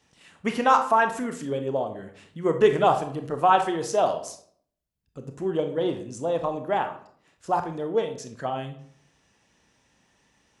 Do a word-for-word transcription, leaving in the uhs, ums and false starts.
We cannot find food for you any longer. You are big enough and can provide for yourselves." But the poor young ravens lay upon the ground, flapping their wings and crying,